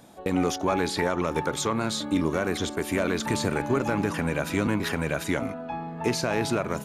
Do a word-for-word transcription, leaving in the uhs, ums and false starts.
en los cuales se habla de personas y lugares especiales que se recuerdan de generación en generación. Esa es la razón